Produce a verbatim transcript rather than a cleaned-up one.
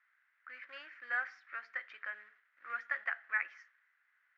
Griffith loves roasted chicken, roasted duck rice.